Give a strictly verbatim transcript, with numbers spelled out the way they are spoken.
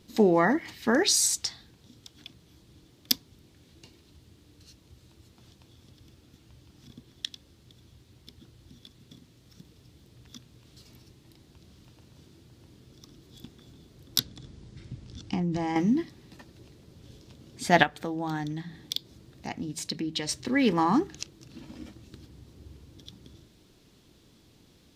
four first. And then set up the one that needs to be just three long.